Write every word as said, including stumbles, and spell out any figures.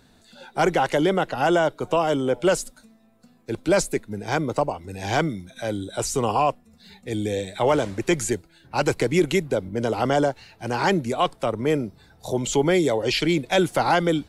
ارجع اكلمك على قطاع البلاستيك. البلاستيك من اهم طبعا من اهم الصناعات اللي اولا بتجذب عدد كبير جدا من العماله. انا عندي اكتر من خمسمائة وعشرين ألف عامل